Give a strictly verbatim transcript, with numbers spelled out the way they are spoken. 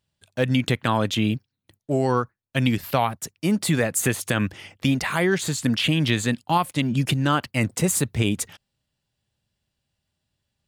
a new technology or a new thought into that system, the entire system changes, and often you cannot anticipate